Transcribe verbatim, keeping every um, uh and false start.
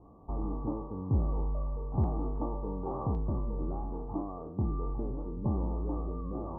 How you coping though? Life hard, you look different, you already know.